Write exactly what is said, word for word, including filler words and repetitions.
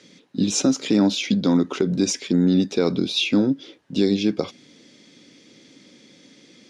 Il s'inscrit ensuite dans le club d'escrime militaire de Sion dirigé par